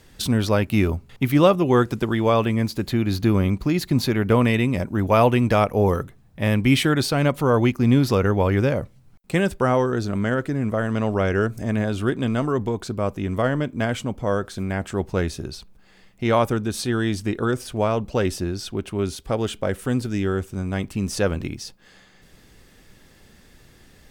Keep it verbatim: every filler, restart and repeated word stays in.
listeners like you. If you love the work that the Rewilding Institute is doing, please consider donating at rewilding dot org. And be sure to sign up for our weekly newsletter while you're there. Kenneth Brower is an American environmental writer and has written a number of books about the environment, national parks, and natural places. He authored the series The Earth's Wild Places, which was published by Friends of the Earth in the nineteen seventies.